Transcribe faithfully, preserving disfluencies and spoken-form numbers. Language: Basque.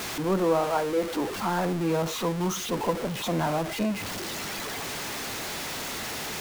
burua galdetu ahal diozu gustuko pertsona bati?